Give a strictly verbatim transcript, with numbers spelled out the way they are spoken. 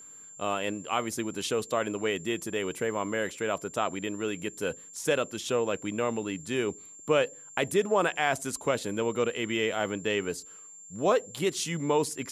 Uh, and obviously with the show starting the way it did today with Trayvon Merrick straight off the top, we didn't really get to set up the show like we normally do. But I did want to ask this question, then we'll go to A B A Ivan Davis. What gets you most excited